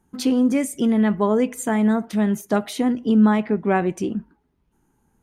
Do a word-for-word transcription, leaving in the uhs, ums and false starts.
changes in anabolic signal transduction in microgravity.